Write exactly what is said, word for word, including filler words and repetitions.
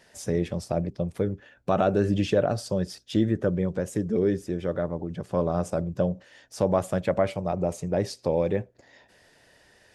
PlayStation, sabe? Então foi paradas de gerações. Tive também o P S dois e eu jogava God of War lá, sabe? Então sou bastante apaixonado assim da história.